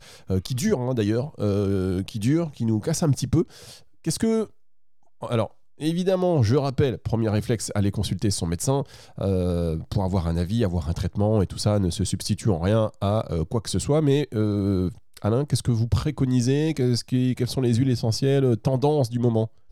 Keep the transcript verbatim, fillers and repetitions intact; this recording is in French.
euh, qui dure hein, d'ailleurs, euh, qui dure, qui nous casse un petit peu. Qu'est-ce que... Alors, évidemment, je rappelle, premier réflexe, aller consulter son médecin euh, pour avoir un avis, avoir un traitement et tout ça ne se substitue en rien à euh, quoi que ce soit, mais... Euh, Alain, qu'est-ce que vous préconisez ? Qu'est-ce qui, quelles sont les huiles essentielles, tendances du moment ?